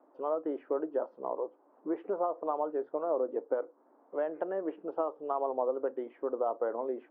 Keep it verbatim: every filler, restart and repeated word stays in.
తర్వాత ఈశ్వరుడికి చేస్తున్నాం రోజు. విష్ణు సహస్రనామాలు చేసుకుని ఎవరో చెప్పారు. వెంటనే విష్ణు సహస్రనామాలు మొదలుపెట్టి ఈశ్వరుడు దాపేయడం వల్ల ఈశ్వరుడు